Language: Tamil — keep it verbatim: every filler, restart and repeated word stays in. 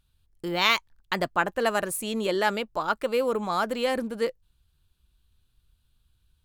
உவ்வே! அந்த படத்துல வர்ற சீன் எல்லாமே பாக்கவே ஒரு மாதிரியா இருந்தது.